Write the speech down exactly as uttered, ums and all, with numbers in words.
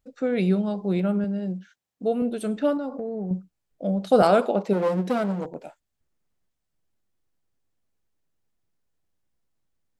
애플 이용하고 이러면은 몸도 좀 편하고 어, 더 나을 것 같아요. 렌트하는 것보다.